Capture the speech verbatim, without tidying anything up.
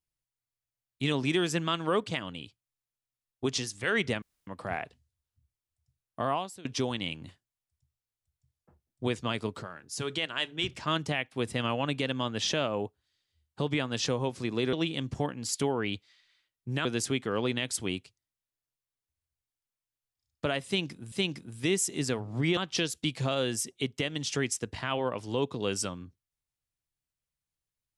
You know, leaders in Monroe County, which is very Democrat, are also joining with Michael Kearns. So again, I've made contact with him. I want to get him on the show. He'll be on the show hopefully later. Really important story, not this week or early next week. But I think think this is a real, not just because it demonstrates the power of localism,